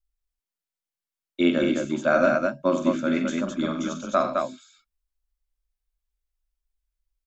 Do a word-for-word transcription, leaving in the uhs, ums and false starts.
Era disputada pels diferents campions estatals.